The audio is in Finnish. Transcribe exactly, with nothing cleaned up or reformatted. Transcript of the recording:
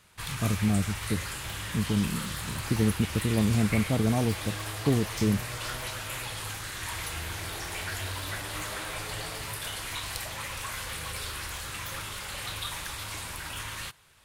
varsinaisesti niin kuin kysymys, mistä silloin ihan tuon sarjan alussa puhuttiin.